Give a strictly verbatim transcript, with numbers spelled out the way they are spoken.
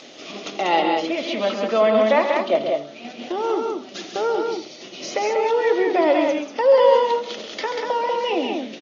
And here she wants to go on her back again. Oh, oh, say hello, everybody. Hello.